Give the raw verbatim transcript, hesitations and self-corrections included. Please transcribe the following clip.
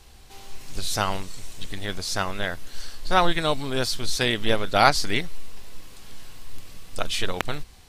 the sound. You can hear the sound there. So now we can open this with, say, if you have Audacity. That should open.